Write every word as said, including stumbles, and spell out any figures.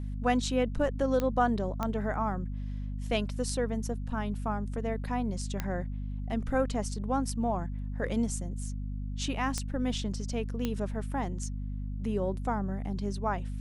when she had put the little bundle under her arm, thanked the servants of Pine Farm for their kindness to her, and protested once more her innocence. She asked permission to take leave of her friends, the old farmer and his wife.